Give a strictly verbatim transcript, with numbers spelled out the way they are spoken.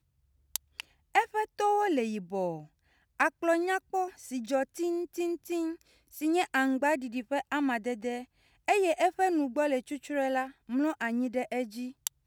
Eƒe towo le yibɔ. Akplɔ nyakpɔ si dzɔ tiŋtiŋtiŋ si nye aŋgbaɖiɖi ƒe amadede eye eƒe nugbɔ le tsutsrɔe la mlɔ anyi ɖe edzi.